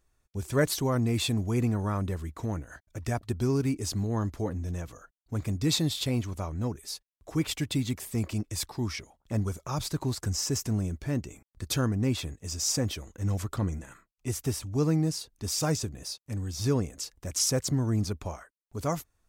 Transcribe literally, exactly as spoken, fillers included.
With threats to our nation waiting around every corner, adaptability is more important than ever. When conditions change without notice, quick strategic thinking is crucial. And with obstacles consistently impending, determination is essential in overcoming them. It's this willingness, decisiveness, and resilience that sets Marines apart. With our